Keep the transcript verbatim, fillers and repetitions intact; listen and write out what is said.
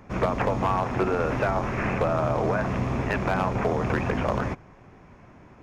About twelve miles to the south uh, west, inbound for three six Harvard.